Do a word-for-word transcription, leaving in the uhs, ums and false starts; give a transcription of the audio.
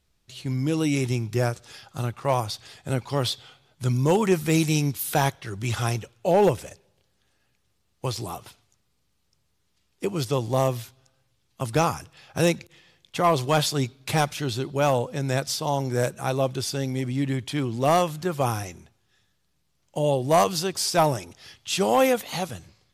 humiliating death on a cross. And of course, the motivating factor behind all of it was love. It was the love of God. I think Charles Wesley captures it well in that song that I love to sing, maybe you do too. Love divine, all loves excelling, joy of heaven,